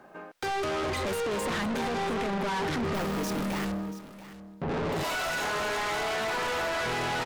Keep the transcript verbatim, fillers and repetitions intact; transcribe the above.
에스비에스 한국어 프로그램과 함께하고 계십니다.